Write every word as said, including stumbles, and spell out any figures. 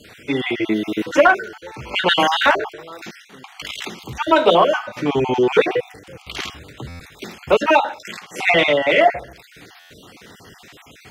시작! 하나, 한 번 더, 둘, 여섯, 셋,